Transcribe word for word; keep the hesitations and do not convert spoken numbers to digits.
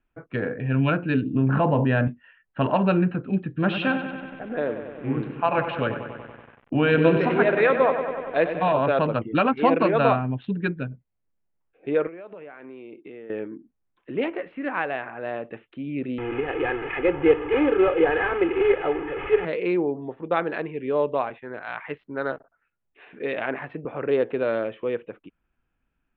هرمونات لل- للغضب يعني. فالافضل ان انت تقوم تتمشى تمام. وتتحرك شويه. هي ال- هي وبنصحك. الرياضة، آسف اه لقطعتك اتفضل، لا لا يعني، هي اتفضل، ده الرياضة مبسوط جدا. هي الرياضة يعني آم، ليها تأثير على على تفكيري، ليها يعني الحاجات ديت ايه الرياضة، يعني اعمل ايه او تأثيرها ايه، والمفروض اعمل انهي رياضة عشان احس ان انا يعني حسيت بحرية كده شوية في تفكيري.